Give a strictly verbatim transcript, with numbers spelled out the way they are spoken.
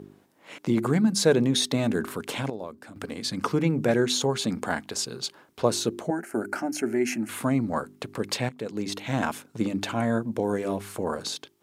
The agreement set a new standard for catalog companies, including better sourcing practices, plus support for a conservation framework to protect at least half the entire boreal forest.